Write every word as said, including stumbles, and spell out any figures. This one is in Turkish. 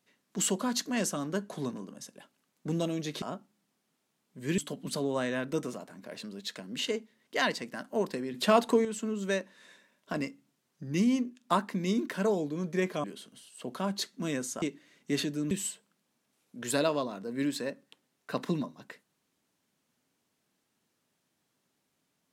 Bu sokağa çıkma yasağında kullanıldı mesela. Bundan önceki virüs toplumsal olaylarda da zaten karşımıza çıkan bir şey. Gerçekten ortaya bir kağıt koyuyorsunuz ve hani neyin ak neyin kara olduğunu direkt anlıyorsunuz. Sokağa çıkma yasağı yaşadığımız güzel havalarda virüse kapılmamak.